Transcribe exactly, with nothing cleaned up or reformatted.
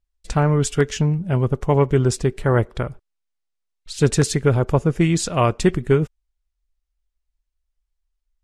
time restriction, and with a probabilistic character. Statistical hypotheses are typical